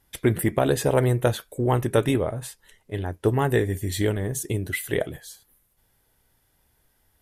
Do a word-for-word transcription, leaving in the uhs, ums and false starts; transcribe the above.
Las principales herramientas cuantitativas en la toma de decisiones industriales.